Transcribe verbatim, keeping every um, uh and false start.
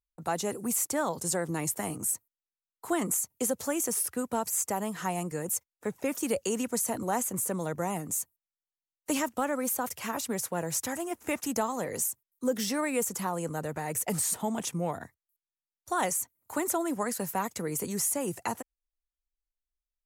budget, we still deserve nice things. Quince is a place to scoop up stunning high-end goods for fifty to eighty percent less than similar brands. They have buttery soft cashmere sweaters starting at fifty dollars, luxurious Italian leather bags, and so much more. Plus, Quince only works with factories that use safe, ethical...